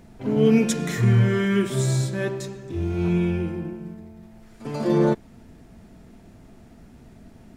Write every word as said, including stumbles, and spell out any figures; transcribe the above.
und küsset ihn.